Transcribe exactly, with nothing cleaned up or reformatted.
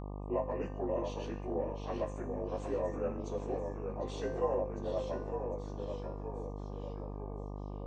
La pel·lícula se situa en la filmografia del realitzador al centre de la primera part.